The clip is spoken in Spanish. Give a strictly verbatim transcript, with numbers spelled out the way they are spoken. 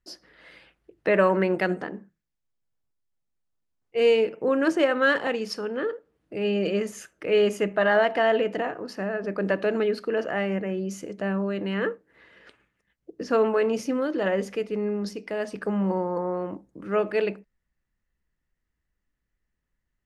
pero me encantan. Eh, uno se llama Arizona, eh, es eh, separada cada letra, o sea, se cuenta todo en mayúsculas, A R I Z O N A. Son buenísimos, la verdad es que tienen música así como rock electrónico